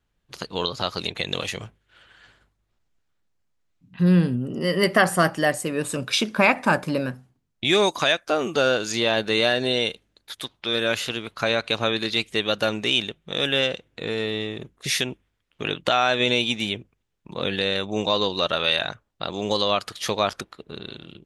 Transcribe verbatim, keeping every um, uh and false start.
Orada takılayım kendi başıma. Hmm, ne, ne tarz tatiller seviyorsun? Kışın kayak tatili mi? Yok, kayaktan da ziyade yani tutup da öyle aşırı bir kayak yapabilecek de bir adam değilim. Öyle e, kışın böyle dağ evine gideyim. Böyle bungalovlara veya ha, bungalov artık çok artık